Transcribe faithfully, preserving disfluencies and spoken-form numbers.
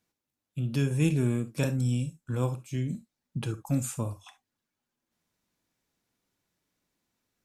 Il devait le gagner lors du de confort.